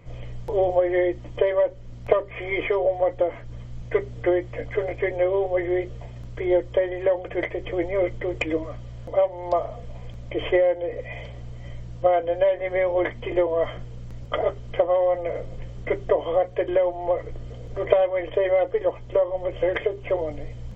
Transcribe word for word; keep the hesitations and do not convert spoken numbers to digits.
Uumajyit, teivät totsi suumata tuttuit, sunna sinne uumajyit, piiottaili longtulta tuin juustutlunga. Amma kisiäni vaana näin miultilunga. Kaktavavan tuttuhakattella umma, nutaimuil teivää pilohtlaagumassa hylsätsumani.